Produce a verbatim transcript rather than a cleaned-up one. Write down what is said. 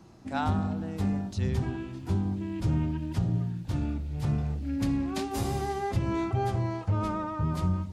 Collie too.